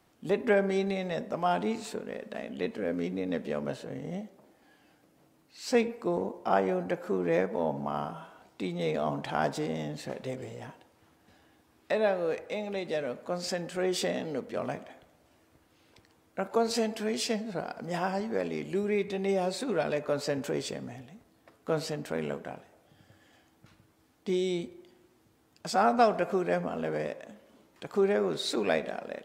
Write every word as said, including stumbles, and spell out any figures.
literal meaning နဲ့တမာတိဆိုတဲ့အတိုင်း literal meaning နဲ့ပြောမှဆိုရင်စိတ်ကိုအာယုန်တစ်ခုတည်းပေါ်မှာတည်ငြိမ်အောင်ထားခြင်းဆိုတဲ့အဓိပ္ပာယ်ရတယ်အဲ့ဒါကိုအင်္ဂလိပ်ကျတော့ concentration လို့ပြောလိုက်တယ်အဲ့ concentration ဆိုတာအများကြီးပဲလေလူတွေတနေရာစုတာလဲ concentration ပဲလေ concentrate လုပ်တာလေဒီအစားအသောက်တစ်ခုတည်းမှာလည်းပဲတစ်ခုတည်းကိုစုလိုက်တာလေ